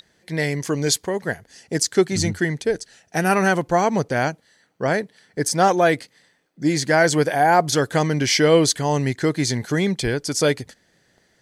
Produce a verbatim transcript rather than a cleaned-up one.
name from this program. It's Cookies mm-hmm. and Cream Tits. And I don't have a problem with that, right? It's not like these guys with abs are coming to shows calling me Cookies and Cream Tits. It's like,